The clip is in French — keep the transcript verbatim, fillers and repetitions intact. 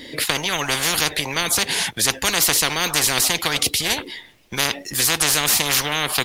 Fanny, on l'a vu rapidement, tu sais, vous n'êtes pas nécessairement des anciens coéquipiers, mais vous êtes des anciens joueurs. Fait